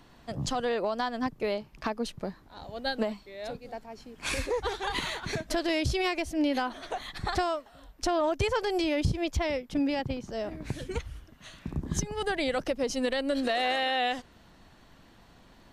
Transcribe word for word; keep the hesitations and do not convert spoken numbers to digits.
어. 저를 원하는 학교에 가고 싶어요. 아, 원하는 네. 학교예요? 저기다 다시. 저도 열심히 하겠습니다. 저, 저 어디서든지 열심히 찰 준비가 돼 있어요. 친구들이 이렇게 배신을 했는데